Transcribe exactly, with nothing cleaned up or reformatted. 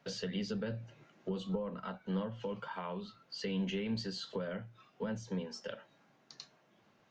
Elizabeth was born at Norfolk House, Saint James's Square, Westminster.